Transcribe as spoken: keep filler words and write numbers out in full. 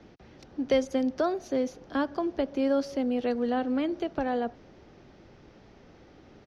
Desde entonces ha competido semi-regularmente para la